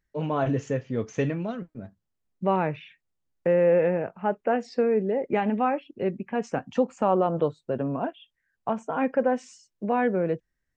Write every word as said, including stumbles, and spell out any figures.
O maalesef yok. Senin var mı? Var. Ee, hatta şöyle yani var, e, birkaç tane çok sağlam dostlarım var. Aslında arkadaş var böyle